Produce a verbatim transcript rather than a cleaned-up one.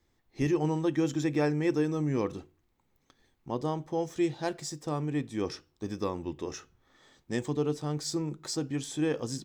Harry onunla göz göze gelmeye dayanamıyordu. "Madame Pomfrey herkesi tamir ediyor," dedi Dumbledore. "Nymphadora Tonks'ın kısa bir süre Aziz